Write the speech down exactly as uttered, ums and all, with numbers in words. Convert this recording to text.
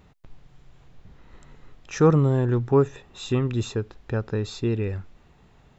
черная любовь семьдесят пятая серия